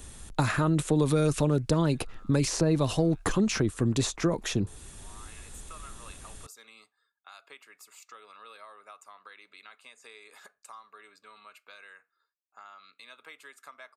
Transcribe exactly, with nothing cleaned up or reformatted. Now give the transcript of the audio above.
A handful of earth on a dike may save a whole country from destruction. It still doesn't really help us any. Uh, Patriots are struggling really hard without Tom Brady, but you know I can't say Tom Brady was doing much better. Um, you know the Patriots come back